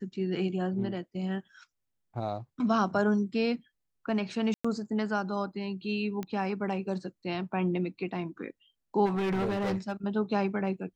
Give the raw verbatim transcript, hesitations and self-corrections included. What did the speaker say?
सब चीजें एरियाज में रहते हैं, हाँ वहां पर उनके कनेक्शन इश्यूज इतने ज्यादा होते हैं कि वो क्या ही पढ़ाई कर सकते हैं। पैंडेमिक के टाइम पे, कोविड वगैरह इन सब में तो क्या ही पढ़ाई कर